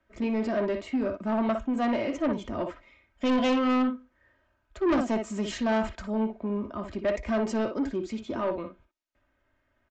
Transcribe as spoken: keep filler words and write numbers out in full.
klingelte an der Tür. Warum machten seine Eltern nicht auf? Ring, ring! Thomas setzte sich schlaftrunken auf die Bettkante und rieb sich die Augen.